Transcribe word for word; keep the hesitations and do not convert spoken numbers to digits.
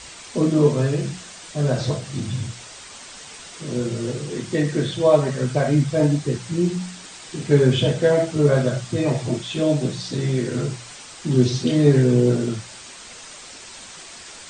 honoré à la sortie. Euh, et quel que soit avec un tarif indicatif que chacun peut adapter en fonction de ses, euh, de ses euh,